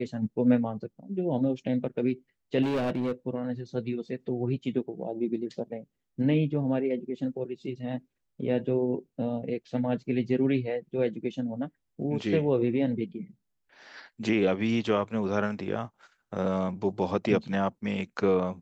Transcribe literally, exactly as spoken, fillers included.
Application को मैं मान सकता हूँ, जो हमें उस टाइम पर कभी चली आ रही है पुराने से सदियों से, तो वही चीज़ों को वो आज भी बिलीव कर रहे हैं। नई जो हमारी एजुकेशन पॉलिसीज हैं, या जो अ, एक समाज के लिए जरूरी है जो एजुकेशन होना, वो उससे जी वो अभी भी अनभिज्ञ है। जी, अभी जो आपने उदाहरण दिया अ, वो बहुत ही हम्म, अपने आप में एक